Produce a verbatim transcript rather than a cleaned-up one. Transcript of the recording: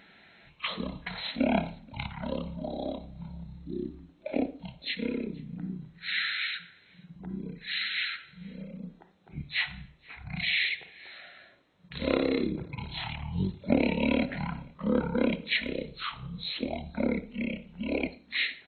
Find out the